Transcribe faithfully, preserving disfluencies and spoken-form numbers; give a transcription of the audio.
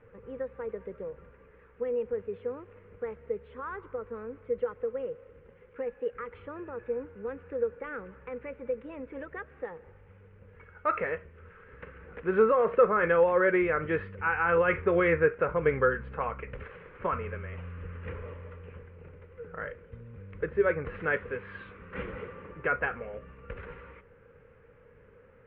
on either side of the door. When in position, press the charge button to drop the weight. Press the action button once to look down, and press it again to look up, sir. Okay. This is all stuff I know already. I'm just, I, I like the way that the hummingbirds talk. It's funny to me. Alright. Let's see if I can snipe this. Got that mole.